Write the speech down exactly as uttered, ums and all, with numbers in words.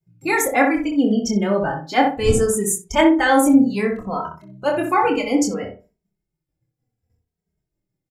Here's everything you need to know about Jeff Bezos' ten thousand year clock. But before we get into it,